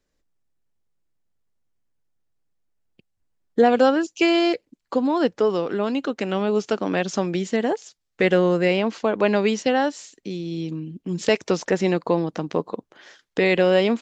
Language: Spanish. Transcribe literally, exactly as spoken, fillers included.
La verdad es que como de todo. Lo único que no me gusta comer son vísceras, pero de ahí en fuera, bueno, vísceras y mm, insectos casi no como tampoco. Pero de ahí en